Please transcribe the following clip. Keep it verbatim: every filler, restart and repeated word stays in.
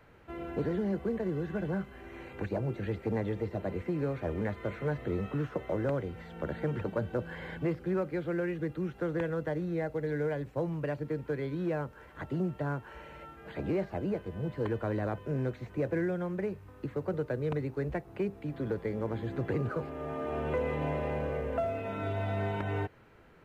Entonces me doy cuenta, digo, es verdad. Pues ya muchos escenarios desaparecidos, algunas personas, pero incluso olores. Por ejemplo, cuando describo aquellos olores vetustos de la notaría, con el olor a alfombras de tintorería, a tinta. O sea, yo ya sabía que mucho de lo que hablaba no existía, pero lo nombré. Y fue cuando también me di cuenta qué título tengo más estupendo.